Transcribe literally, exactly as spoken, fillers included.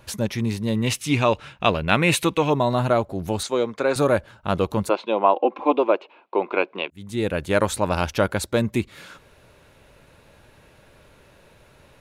Snečiny z nej nestíhal, ale namiesto toho mal nahrávku vo svojom trezore a dokonca s ňou mal obchodovať, konkrétne vydierať Jaroslava Haščáka z Penty.